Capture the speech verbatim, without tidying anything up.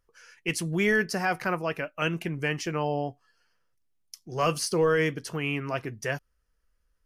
it's weird to have kind of like an unconventional love story between like a deaf